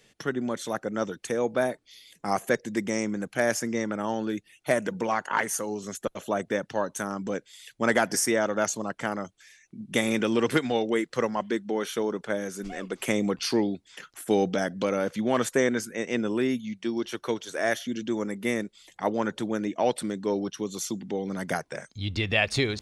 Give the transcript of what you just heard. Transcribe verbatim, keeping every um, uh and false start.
pretty much like another tailback. I affected the game in the passing game, and I only had to block I S Os and stuff like that part-time. But when I got to Seattle, that's when I kind of gained a little bit more weight, put on my big boy shoulder pads, and, and became a true fullback. But uh, if you want to stay in, this, in, in the league, you do what your coaches ask you to do. And again, I wanted to win the ultimate goal, which was a Super Bowl, and I got that. You did that too.